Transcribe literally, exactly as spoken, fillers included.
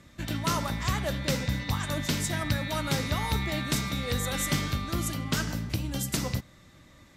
And while we're at it, baby, why don't you tell me one of your biggest fears? I said, losing my penis to a